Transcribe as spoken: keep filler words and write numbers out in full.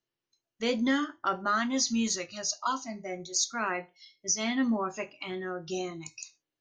Vidna of Mana's music has often been described as anamorphic and organic.